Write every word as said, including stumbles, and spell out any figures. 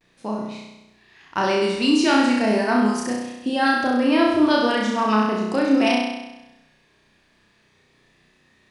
Forbes. Além dos vinte anos de carreira na música, Rihanna também é a fundadora de uma marca de cosméticos